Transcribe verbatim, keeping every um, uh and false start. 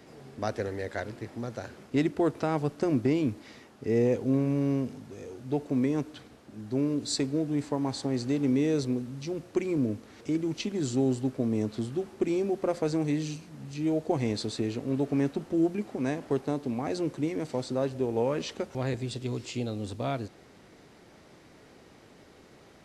Bater na minha cara, eu tenho que matar. Ele portava também é, um documento, de um, segundo informações dele mesmo, de um primo. Ele utilizou os documentos do primo para fazer um registro de ocorrência, ou seja, um documento público, né? Portanto, mais um crime, a falsidade ideológica. Uma revista de rotina nos bares.